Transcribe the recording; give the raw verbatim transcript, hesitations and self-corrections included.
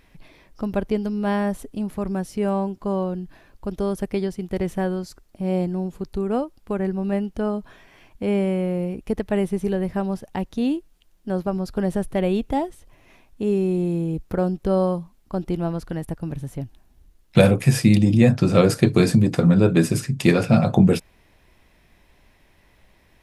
compartiendo más información con, con todos aquellos interesados en un futuro. Por el momento, eh, ¿qué te parece si lo dejamos aquí? Nos vamos con esas tareitas y pronto continuamos con esta conversación. Claro que sí, Lilia. Tú sabes que puedes invitarme las veces que quieras a, a conversar.